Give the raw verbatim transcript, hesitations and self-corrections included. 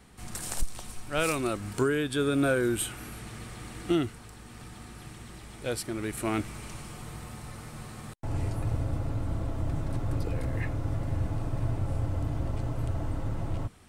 Right on the bridge of the nose. Mm. That's gonna be fun. There.